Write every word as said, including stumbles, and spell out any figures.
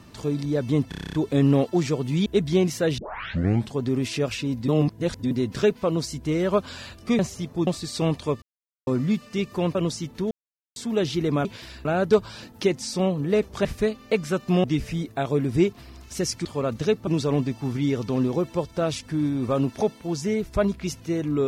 Il y a bientôt un an aujourd'hui, eh bien, il s'agit d'un centre de recherche et de, de drépanocytaires que principaux dans ce centre pour lutter contre les panocytoses, soulager les malades. Quels sont les préfets exactement défis à relever? C'est ce que la drépanocytose nous allons découvrir dans le reportage que va nous proposer Fanny Christelle